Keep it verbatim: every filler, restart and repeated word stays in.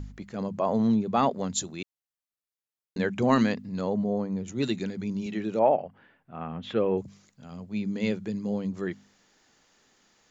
become about only about once a week. They're dormant, no mowing is really going to be needed at all. Uh, so uh, we may have been mowing very